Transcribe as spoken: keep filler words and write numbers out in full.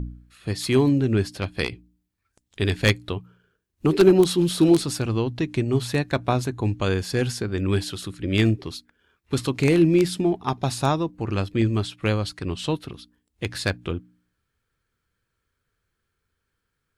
Confesión de nuestra fe. En efecto, no tenemos un sumo sacerdote que no sea capaz de compadecerse de nuestros sufrimientos, puesto que Él mismo ha pasado por las mismas pruebas que nosotros, excepto el